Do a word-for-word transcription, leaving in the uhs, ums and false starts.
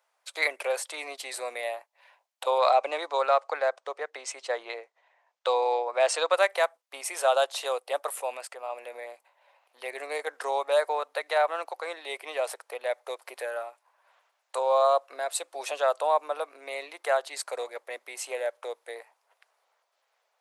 उसकी इंटरेस्ट ही इन्हीं चीज़ों में है। तो आपने भी बोला आपको लैपटॉप या पीसी चाहिए, तो वैसे तो पता है क्या पीसी ज़्यादा अच्छे होते हैं परफॉर्मेंस के मामले में, लेकिन उनका एक ड्रॉबैक होता है कि आप उनको कहीं लेके नहीं जा सकते लैपटॉप की तरह। तो आप मैं आपसे पूछना चाहता हूँ आप मतलब मेनली क्या चीज़ करोगे अपने पीसी या लैपटॉप पे?